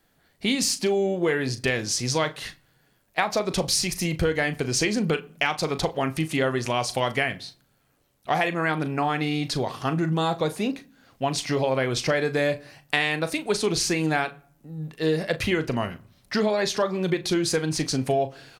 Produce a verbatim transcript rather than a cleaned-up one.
He's still where is Dez. He's like outside the top sixty per game for the season, but outside the top one fifty over his last five games. I had him around the ninety to one hundred mark, I think, once Jrue Holiday was traded there. And I think we're sort of seeing that uh, appear at the moment. Jrue Holiday struggling a bit too, seven, six, and four.